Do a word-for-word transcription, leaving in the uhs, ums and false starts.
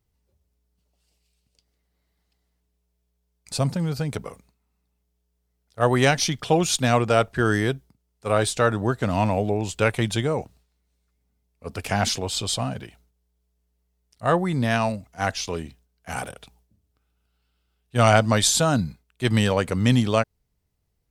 Something to think about. Are we actually close now to that period that I started working on all those decades ago, of the cashless society? Are we now actually at it? You know, I had my son give me like a mini lecture.